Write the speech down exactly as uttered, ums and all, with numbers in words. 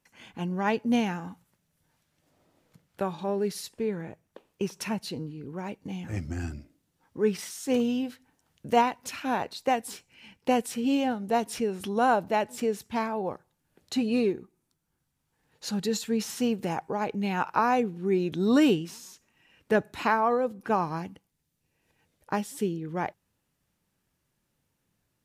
And right now, the Holy Spirit is touching you right now. Amen. Receive that touch. That's, that's Him. That's His love. That's His power to you. So just receive that right now. I release the power of God. I see you right